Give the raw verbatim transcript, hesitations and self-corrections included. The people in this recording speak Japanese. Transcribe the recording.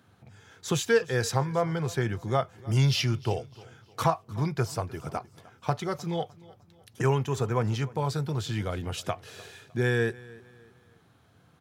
そしてさんばんめの勢力が民衆党、柯文哲さんという方、はちがつの世論調査では にじゅっパーセント の支持がありました。で